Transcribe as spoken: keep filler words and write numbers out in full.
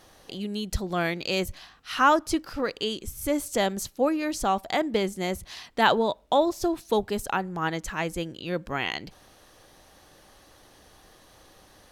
you need to learn is how to create systems for yourself and business that will also focus on monetizing your brand.